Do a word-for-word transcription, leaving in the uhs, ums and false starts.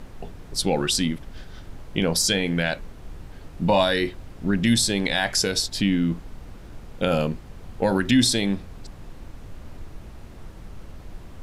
it's well received, you know, saying that by reducing access to, um, or reducing